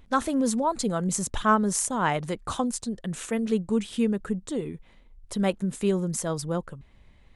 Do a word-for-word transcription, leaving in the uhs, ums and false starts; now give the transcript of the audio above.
Nothing was wanting on Missus Palmer's side that constant and friendly good humour could do to make them feel themselves welcome.